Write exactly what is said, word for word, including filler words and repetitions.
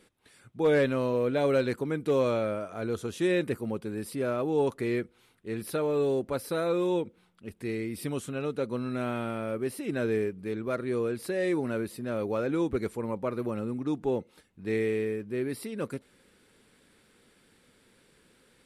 Bueno, Laura, les comento a, a los oyentes, como te decía a vos, que el sábado pasado este, hicimos una nota con una vecina de, del barrio El Ceibo, una vecina de Guadalupe, que forma parte, bueno, de un grupo de, de vecinos que